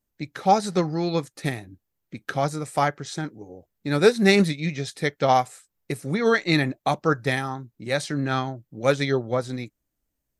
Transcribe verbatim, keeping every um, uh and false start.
because of the rule of ten, because of the five percent rule, you know, those names that you just ticked off, if we were in an up or down, yes or no, was he or wasn't he,